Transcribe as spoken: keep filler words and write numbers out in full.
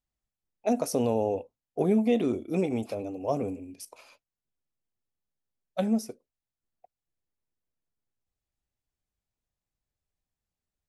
なんかその、泳げる海みたいなのもあるんですか？あります。